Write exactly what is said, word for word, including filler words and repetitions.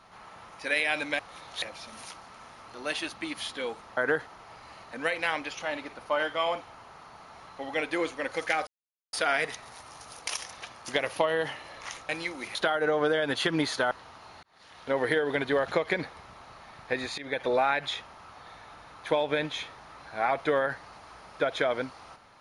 Today on the menu, I have some delicious beef stew. And right now I'm just trying to get the fire going. What we're going to do is we're going to cook outside. We've got a fire and you started over there and the chimney start. And over here we're going to do our cooking. As you see, we got the Lodge twelve inch outdoor Dutch oven.